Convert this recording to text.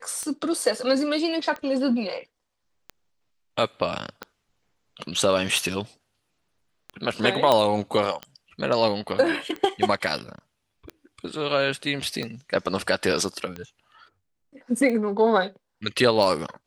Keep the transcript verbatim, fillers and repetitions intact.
que se processa. Mas imagina que já tinhas o dinheiro. Ah pá, começava a investi-lo. Mas primeiro Ok. comprar logo um carrão. Primeiro logo um carrão e uma casa. Depois o resto ia investindo. Que é para não ficar teso outra vez. Sim, não convém. Metia logo